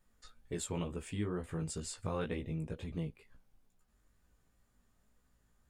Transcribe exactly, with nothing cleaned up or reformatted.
is one of the few references validating the technique.